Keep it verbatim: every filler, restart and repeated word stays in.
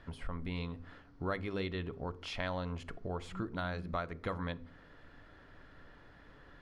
from being regulated or challenged or scrutinized by the government.